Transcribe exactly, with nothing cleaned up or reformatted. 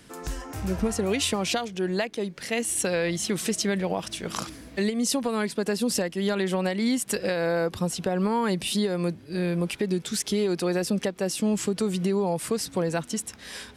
Donc moi c'est Laurie, je suis en charge de l'accueil presse euh, ici au Festival du Roi Arthur. L'émission pendant l'exploitation, c'est accueillir les journalistes euh, principalement et puis euh, m'occuper de tout ce qui est autorisation de captation, photo, vidéo en fausse pour les artistes.